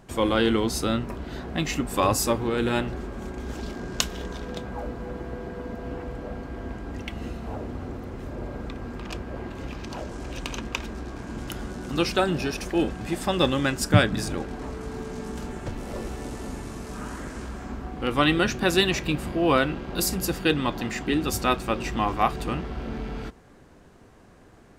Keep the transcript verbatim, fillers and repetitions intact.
verleihen lassen. Ein Schluck Wasser holen. Und da stellen ich echt froh, wie fand der No Man's Sky bislo? Weil wenn ich mich persönlich ging frohen, ich bin zufrieden mit dem Spiel, das das, was ich mal erwartet habe.